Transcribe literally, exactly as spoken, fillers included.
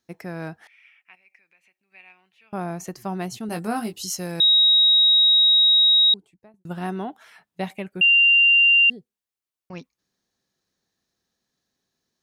Avec, heu, avec, heu, bah, cette nouvelle aventure, heu, cette formation d'abord et puis ce où tu passes vraiment vers quelque oui.